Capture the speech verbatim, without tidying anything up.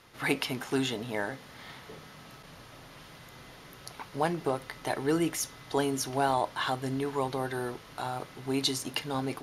right conclusion here. One book that really explains well how the New World Order uh, wages economic